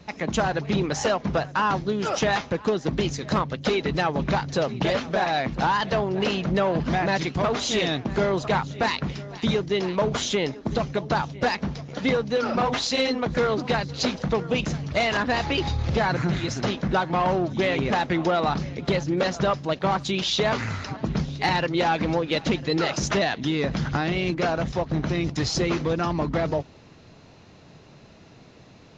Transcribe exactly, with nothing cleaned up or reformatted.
I try to be myself, but I lose track because the beats are complicated. Now I got to get back. I don't need no magic, magic potion. potion. Girls got back, field in motion. Talk about back, field in motion. My girls got cheeks for weeks, and I'm happy. Gotta be a sneak like my old grandpappy. Well, I it gets messed up like Archie Shepp. Adam Yagan, won't you take the next step? Yeah, I ain't got a fucking thing to say, but I'ma grab a